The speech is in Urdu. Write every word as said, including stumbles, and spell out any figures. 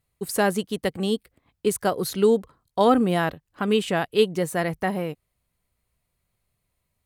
اُفسازی کی تکنیک، اس کا اسلوب اور معیار ہمیشہ ایک جیسا رہتا ہے ۔